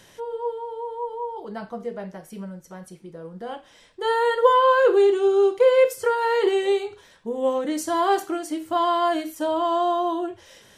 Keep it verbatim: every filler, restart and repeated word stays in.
Und dann kommt ihr beim Tag siebenundzwanzig wieder runter. Then why we do keep straining? What is us crucified soul?